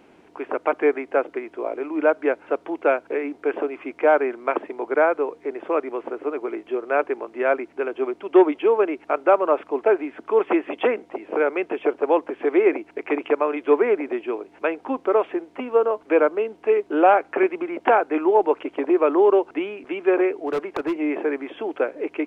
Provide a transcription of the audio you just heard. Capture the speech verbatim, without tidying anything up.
questa paternità spirituale, lui l'abbia saputa eh, impersonificare il massimo grado, e ne sono la dimostrazione quelle giornate mondiali della gioventù, dove i giovani andavano ad ascoltare discorsi esigenti, estremamente certe volte severi, e che richiamavano i doveri dei giovani, ma in cui però sentivano veramente la credibilità dell'uomo che chiedeva loro di vivere una vita degna di essere vissuta, e che